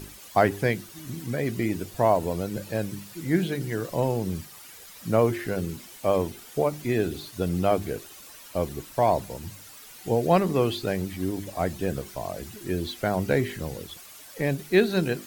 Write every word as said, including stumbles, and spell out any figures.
I think may be the problem, and, and using your own notion of what is the nugget of the problem. Well, one of those things you've identified is foundationalism. And isn't it